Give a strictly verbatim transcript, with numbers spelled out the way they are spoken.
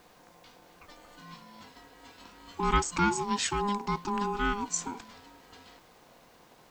Рассказываешь анекдоты, мне нравится.